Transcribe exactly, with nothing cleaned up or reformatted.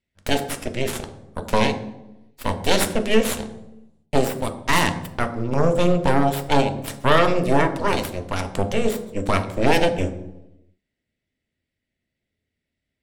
Distribution, okay? So distribution is the act of moving those things from your place. You want to produce, you want to create it, you